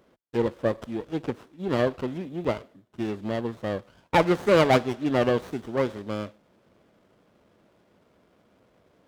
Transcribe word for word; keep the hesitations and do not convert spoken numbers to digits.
it'll fuck you. It could, you know, because you, you got kids, mother, so I'm just saying, like, you know, those situations, man.